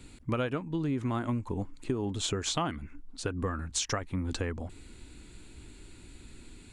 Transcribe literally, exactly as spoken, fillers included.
"But I don't believe my uncle killed Sir Simon," said Bernard, striking the table.